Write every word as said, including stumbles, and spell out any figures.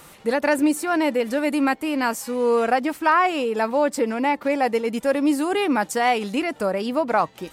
Della trasmissione del giovedì mattina su Radio Fly, la voce non è quella dell'editore Misuri, ma c'è il direttore Ivo Brocchi.